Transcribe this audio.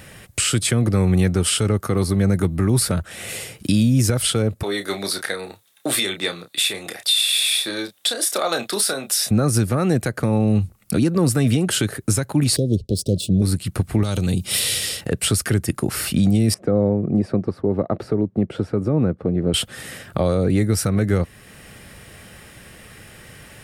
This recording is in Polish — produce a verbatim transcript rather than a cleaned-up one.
przyciągnął mnie do szeroko rozumianego bluesa i zawsze po jego muzykę uwielbiam sięgać. Często Allen Toussaint nazywany taką no, jedną z największych zakulisowych postaci muzyki popularnej przez krytyków. I nie jest to, nie są to słowa absolutnie przesadzone, ponieważ o jego samego